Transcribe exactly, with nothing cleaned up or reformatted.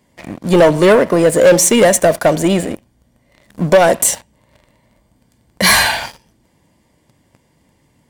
you know, lyrically as an M C, that stuff comes easy. But